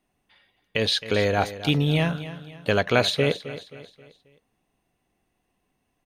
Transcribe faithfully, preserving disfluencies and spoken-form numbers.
Scleractinia de la clase